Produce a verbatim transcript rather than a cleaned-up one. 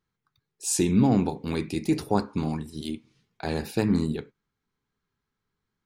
Ses membres ont été étroitement liés à la famille.